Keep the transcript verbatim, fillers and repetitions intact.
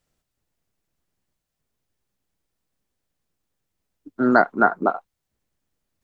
ना ना ना।